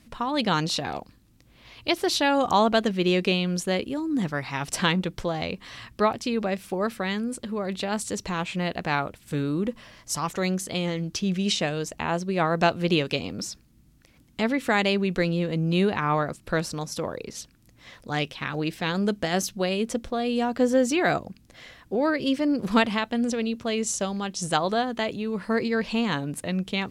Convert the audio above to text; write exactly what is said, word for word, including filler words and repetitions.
Polygon Show. It's a show all about the video games that you'll never have time to play, brought to you by four friends who are just as passionate about food, soft drinks, and T V shows as we are about video games. Every Friday, we bring you a new hour of personal stories, like how we found the best way to play Yakuza Zero, or even what happens when you play so much Zelda that you hurt your hands and can't